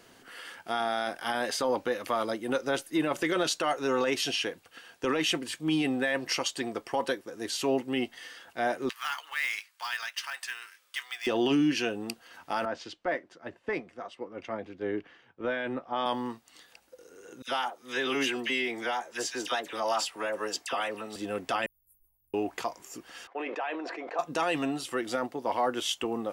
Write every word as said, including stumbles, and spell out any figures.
Uh, and it's all a bit of a, like, you know, there's, you know, if they're going to start the relationship, the relationship between me and them trusting the product that they sold me uh, that way, by like trying to give me the illusion, and I suspect, I think that's what they're trying to do, then um, that the illusion being that this is like going to last forever, it's diamonds, you know, diamonds. Cut only diamonds can cut diamonds, for example, the hardest stone that